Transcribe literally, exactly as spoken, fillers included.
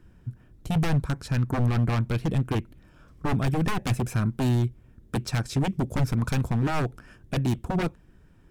ที่บ้านพักชานกรุงลอนดอนประเทศอังกฤษรวมอายุได้แปดสิบสามปีปิดฉากชีวิตบุคคลสำคัญของโลกอดีตผู้ว่า